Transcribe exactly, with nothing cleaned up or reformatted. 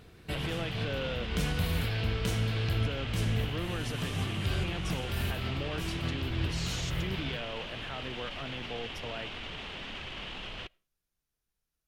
I feel like the the rumors of it being canceled had more to do with the studio and how they were unable to like